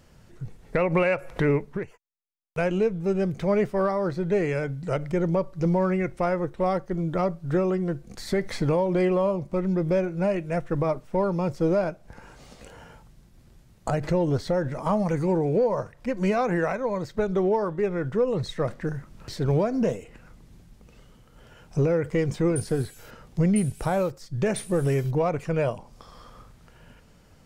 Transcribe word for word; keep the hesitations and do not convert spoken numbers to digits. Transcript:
help left to. I lived with them twenty-four hours a day. I'd, I'd get them up in the morning at five o'clock and out drilling at six and all day long, put them to bed at night. And after about four months of that, I told the sergeant, I want to go to war. Get me out of here. I don't want to spend the war being a drill instructor. I said, one day, a letter came through and says, we need pilots desperately in Guadalcanal.